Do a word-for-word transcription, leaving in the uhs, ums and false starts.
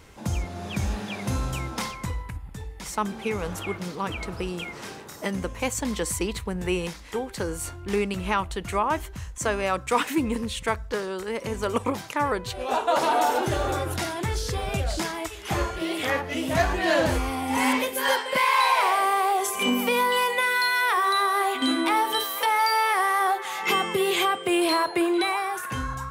Some parents wouldn't like to be in the passenger seat when their daughter's learning how to drive, so our driving instructor has a lot of courage.